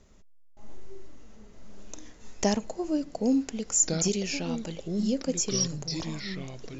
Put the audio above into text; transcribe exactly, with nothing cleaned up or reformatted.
торговый комплекс дирижабль екатеринбург